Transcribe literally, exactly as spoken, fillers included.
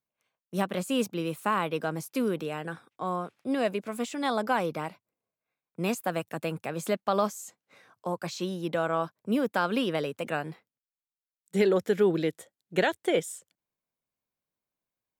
Vi har precis blivit färdiga med studierna och nu är vi professionella guider. Nästa vecka tänker vi släppa loss, åka skidor och njuta av livet lite grann. Det låter roligt. Grattis!